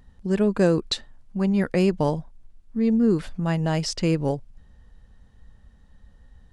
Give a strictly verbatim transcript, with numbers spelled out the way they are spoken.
Little goat, when you're able, remove my nice table.